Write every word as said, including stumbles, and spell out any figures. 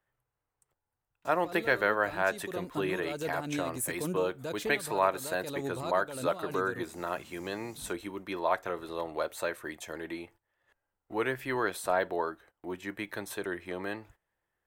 I don't think I've ever had to complete a captcha on Facebook, which makes a lot of sense because Mark Zuckerberg is not human, so he would be locked out of his own website for eternity. What if you were a cyborg? Would you be considered human?